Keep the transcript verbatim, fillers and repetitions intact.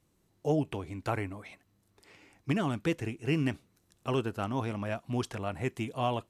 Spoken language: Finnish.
outoihin tarinoihin. Minä olen Petri Rinne. Aloitetaan ohjelma ja muistellaan heti alkuun